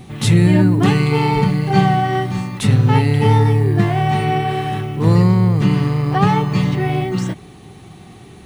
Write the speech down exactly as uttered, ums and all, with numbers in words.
To live, to live.